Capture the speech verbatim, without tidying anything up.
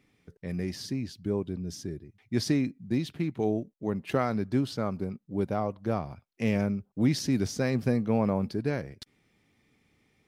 and they ceased building the city. You see, these people were trying to do something without God. And we see the same thing going on today.